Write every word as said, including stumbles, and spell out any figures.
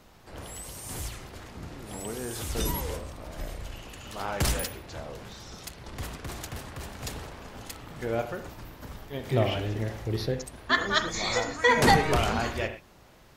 What is the my jacket's house? Good effort? No, I didn't hear. What do you say?